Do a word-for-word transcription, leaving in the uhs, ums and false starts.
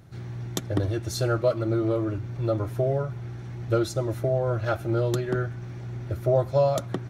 and then hit the center button to move over to number four. Dose number four, half a milliliter at four o'clock.